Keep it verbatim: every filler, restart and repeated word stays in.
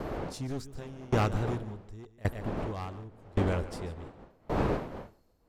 চিরস্থায়ী আধারের মধ্যে এক টুকরো আলো খুঁজে বেড়াচ্ছি আমি।